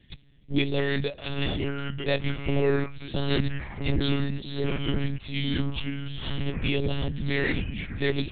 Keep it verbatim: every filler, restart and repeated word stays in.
We learned after better forms on Hindus learned to choose the allowed marriage. There was